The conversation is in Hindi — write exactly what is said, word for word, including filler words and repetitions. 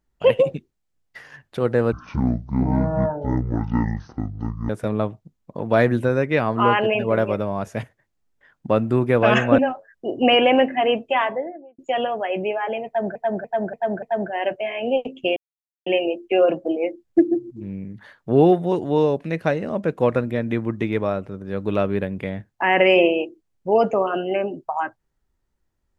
भाई छोटे बच्चे से मतलब वाइब मिलता था कि हम लोग कितने आने बड़े चाहिए। बदमाश हैं। बंदूक है हाँ, भाई हमारे। तो मेले में खरीद के आते थे, चलो भाई दिवाली में सब सब सब सब सब घर पे आएंगे, खेलेंगे चोर पुलिस। हम्म, वो वो वो अपने खाई है वहाँ पे कॉटन कैंडी बुड्डी के बाद आते थे जो गुलाबी रंग के हैं। अरे वो तो हमने बहुत